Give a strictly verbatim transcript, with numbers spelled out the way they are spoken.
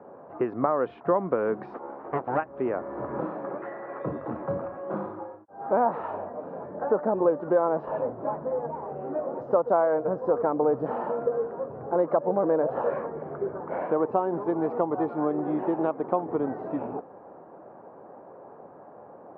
is Maurus Strombergs of Latvia. Ah, still can't believe it, to be honest. So tired, I still can't believe it. I need a couple more minutes. There were times in this competition when you didn't have the confidence. You